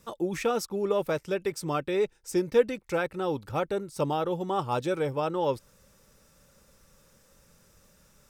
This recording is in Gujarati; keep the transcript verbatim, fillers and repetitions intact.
ઉષા સ્કૂલ ઓફ એથ્લેટિક્સ માટે સિન્થેન્ટિક ટ્રેકના ઉદ્ઘાટન સમારોહમાં હાજર રહેવાનો અવસર